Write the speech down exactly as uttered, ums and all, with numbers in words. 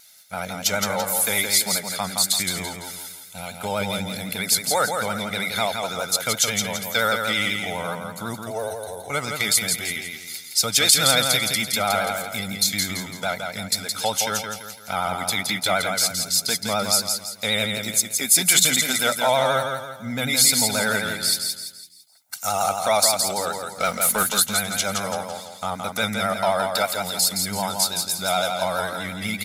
uh, in general face when it comes to uh, going and, and getting support, going and getting help, whether that's coaching or therapy or group work or whatever the case may be. So Jason and I take a deep dive into that, into the culture. Uh, we take a deep dive into some of the stigmas, and it's, it's interesting because there are many similarities uh, across the board um, for just men in general, um, but then there are definitely some nuances that are unique